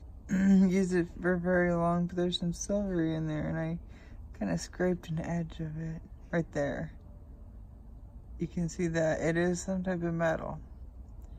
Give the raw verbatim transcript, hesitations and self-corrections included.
use it for very long, but there's some silvery in there, and I kind of scraped an edge of it right there. You can see that it is some type of metal.